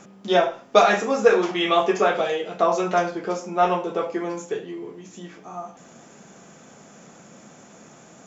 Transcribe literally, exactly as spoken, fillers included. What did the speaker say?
ya but I suppose that would be multiplied by a thousand times because none of the documents that you will receive are